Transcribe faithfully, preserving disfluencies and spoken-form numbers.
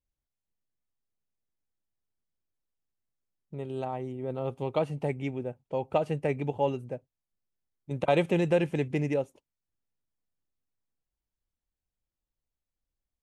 من اللعيبه، انا ما توقعتش انت هتجيبه ده، ما توقعتش انت هتجيبه خالص ده. انت عرفت من الدوري الفلبيني دي اصلا؟